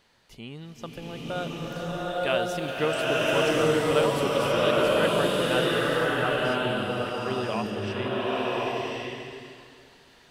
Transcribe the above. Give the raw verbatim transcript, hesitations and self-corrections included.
something like that. God, it seems gross to put the flush on there, but I also just feel like it's very hard to imagine like really awful shape.